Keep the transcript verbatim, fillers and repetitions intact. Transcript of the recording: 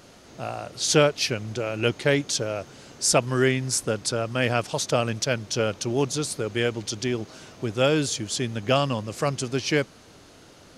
uh, search and uh, locate uh, submarines that uh, may have hostile intent uh, towards us. They'll be able to deal with those. You've seen the gun on the front of the ship.